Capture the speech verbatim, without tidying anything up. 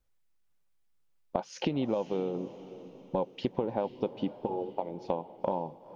막 스키니 러브 뭐 people help the people 하면서 어